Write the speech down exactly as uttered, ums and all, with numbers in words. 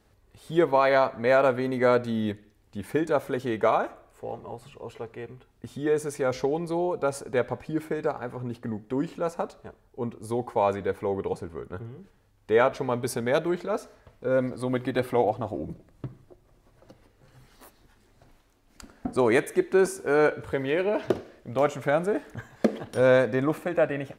Hier war ja mehr oder weniger die, die Filterfläche egal. Form aus, ausschlaggebend. Hier ist es ja schon so, dass der Papierfilter einfach nicht genug Durchlass hat ja. und so quasi der Flow gedrosselt wird. Ne? Mhm. Der hat schon mal ein bisschen mehr Durchlass, ähm, somit geht der Flow auch nach oben. So, jetzt gibt es äh, Premiere im deutschen Fernsehen, äh, den Luftfilter, den ich